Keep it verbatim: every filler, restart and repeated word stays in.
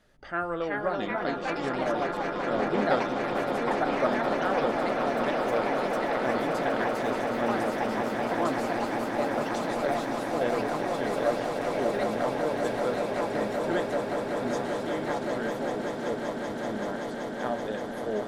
Parallel, parallel running H D M I uh, Windows that running parallel network and internet access and one station squared or two and to it and out there for